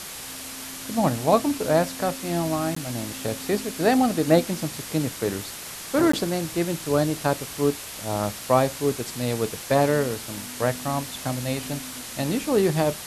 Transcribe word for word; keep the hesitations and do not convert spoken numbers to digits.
Good morning, welcome to Ask Coffee Online. My name is Chef Caesar. Today I'm going to be making some zucchini fritters. Fritter is a name given to any type of food, uh, fried food that's made with a batter or some breadcrumbs combination. And usually you have